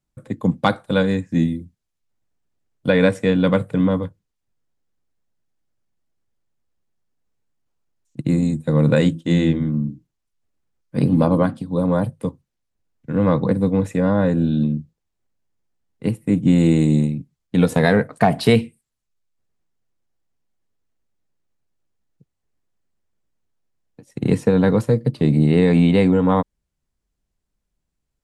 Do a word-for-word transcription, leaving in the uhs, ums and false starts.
Es compacta a la vez y la gracia es la parte del mapa. Y te acordáis que mm, hay un mapa más que jugamos harto, pero no me acuerdo cómo se llamaba el este que, que lo sacaron, caché. Sí, esa era la cosa de caché, que diría que una mapa